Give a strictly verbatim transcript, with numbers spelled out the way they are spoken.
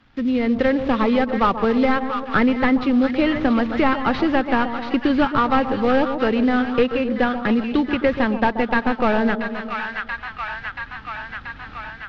नियंत्रण सहाय्यक वापरल्या आणि तांची मुखेल समस्या अशी जाता की तुझो आवाज वळख करिना एक एकदा आणि तू कितें सांगता ते ताका कळना।